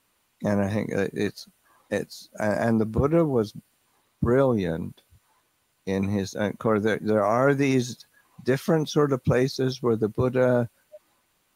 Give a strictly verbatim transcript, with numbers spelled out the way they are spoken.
And I think it's, it's, and the Buddha was brilliant in his, of course, there, there are these different sort of places where the Buddha